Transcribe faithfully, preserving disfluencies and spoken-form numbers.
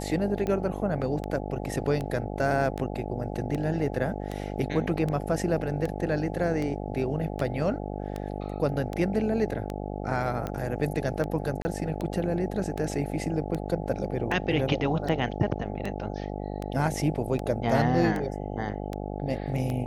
canciones de Ricardo Arjona me gusta porque se pueden cantar, porque como entendí las letras, encuentro que es más fácil aprenderte la letra de, de un español cuando entiendes la letra. A, a de repente cantar por cantar sin escuchar la letra se te hace difícil después cantarla. Pero ah, pero es que te gusta cantar también entonces. Ah, sí, pues voy cantando ah, y ah. me, me,